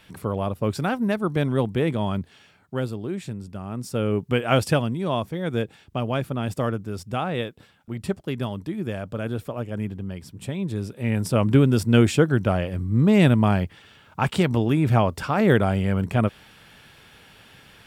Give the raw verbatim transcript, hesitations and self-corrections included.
for a lot of folks. And I've never been real big on resolutions, Don. So, but I was telling you off air that my wife and I started this diet. We typically don't do that, but I just felt like I needed to make some changes. And so I'm doing this no sugar diet, and man, am I, I can't believe how tired I am and kind of